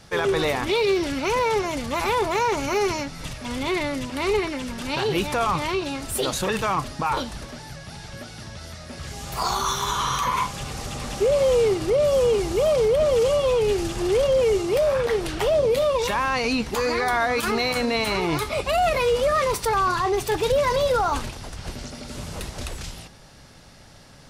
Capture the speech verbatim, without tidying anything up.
de la pelea. ¿Estás listo? Sí. ¿Lo suelto? Va. Ya, hijo, nene. ¡Eh! Revivió a nuestro, a nuestro querido amigo.